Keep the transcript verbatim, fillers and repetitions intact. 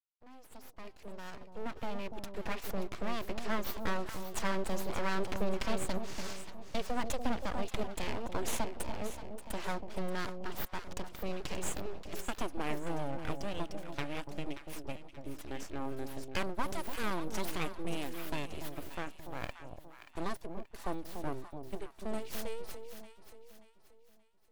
Spoken about not being able to progress in your career because of challenges around communication. Is there anything that we could do or should do to help in that aspect of communication? As part of my role, I do a lot of career clinics with international nurses. And what I found, just like me has said, is the fact that a lot of it comes from the places